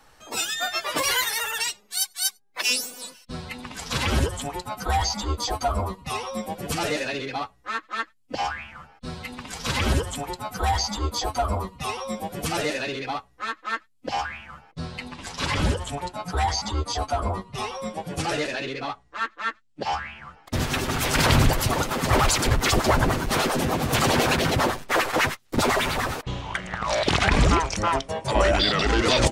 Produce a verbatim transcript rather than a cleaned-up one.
Class teacher go. Class teacher go. Class teacher go. Oh,